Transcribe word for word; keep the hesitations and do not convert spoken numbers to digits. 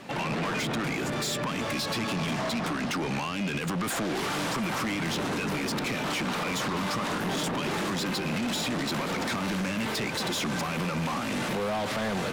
On March thirtieth, Spike is taking you deeper into a mine than ever before. From the creators of Deadliest Catch and Ice Road Truckers, Spike presents a new series about the kind of man it takes to survive in a mine. We're all family.